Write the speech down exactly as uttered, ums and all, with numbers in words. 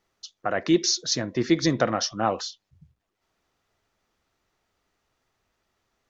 per equips científics internacionals.